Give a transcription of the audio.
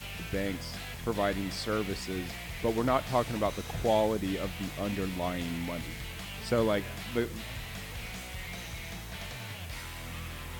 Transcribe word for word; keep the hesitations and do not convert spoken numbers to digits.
the banks providing services, but we're not talking about the quality of the underlying money. So like the